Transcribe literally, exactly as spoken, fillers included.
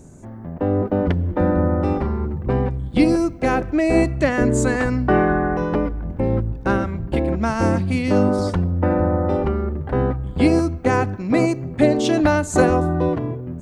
You got me dancing, I'm kicking my heels. You got me pinching myself,